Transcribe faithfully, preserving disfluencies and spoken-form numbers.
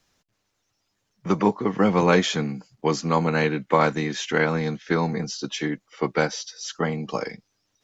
"The Book of Revelation" was nominated by the Australian Film Institute for Best Screenplay.